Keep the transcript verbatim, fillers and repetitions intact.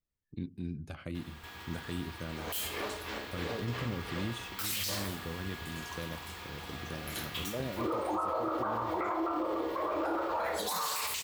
م- م- ده حقيقي، ده حقيقي فعلا. طيب انت ما قلتليش ايه اهم الجوانب بالنسبة لك في البداية لما والله، درست يعني انت ذكرت منها حاجات كتير.